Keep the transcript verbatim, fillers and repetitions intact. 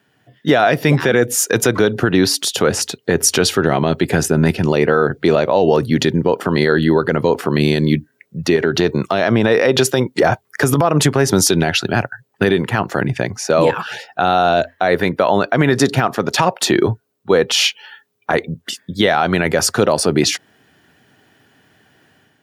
Yeah, I think yeah. that it's it's a good produced twist. It's just for drama because then they can later be like, oh, well, you didn't vote for me or you were going to vote for me and you did or didn't. I, I mean, I, I just think, yeah, because the bottom two placements didn't actually matter. They didn't count for anything. So yeah. uh, I think the only, I mean, it did count for the top two, which I, yeah, I mean, I guess could also be